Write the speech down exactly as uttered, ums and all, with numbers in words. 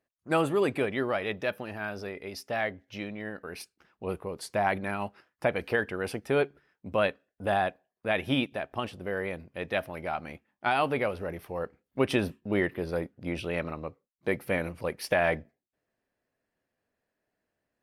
No, it was really good. You're right. It definitely has a, a Stag Junior or what quote Stag now type of characteristic to it. But that that heat, that punch at the very end, it definitely got me. I don't think I was ready for it, which is weird because I usually am, and I'm a big fan of like Stag